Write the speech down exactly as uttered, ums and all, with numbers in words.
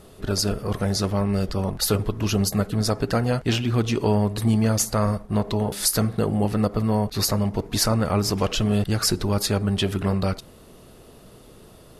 Imprezy organizowane to stoją pod dużym znakiem zapytania. Jeżeli chodzi o Dni Miasta, no to wstępne umowy na pewno zostaną podpisane, ale zobaczymy, jak sytuacja będzie wyglądać.